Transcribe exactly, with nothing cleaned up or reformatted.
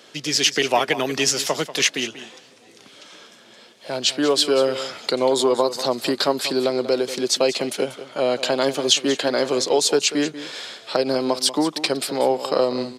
Wie dieses Spiel wahrgenommen, dieses verrückte Spiel? Ja, ein Spiel, was wir genauso erwartet haben. Viel Kampf, viele lange Bälle, viele Zweikämpfe. Äh, kein einfaches Spiel, kein einfaches Auswärtsspiel. Heidenheim macht's gut, kämpfen auch ähm,